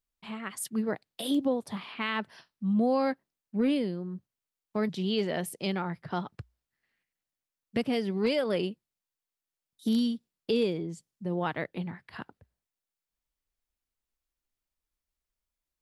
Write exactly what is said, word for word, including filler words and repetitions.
past, we were able to have more room for Jesus in our cup. Because really, he is the water in our cup.